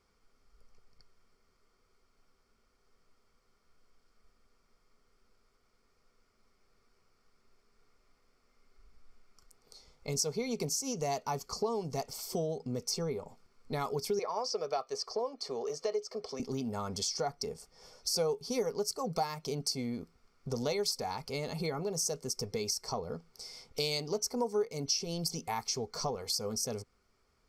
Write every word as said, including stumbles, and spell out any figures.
And so here you can see that I've cloned that full material. Now, what's really awesome about this clone tool is that it's completely non-destructive. So here, let's go back into the layer stack, and here I'm going to set this to base color, and let's come over and change the actual color. So instead of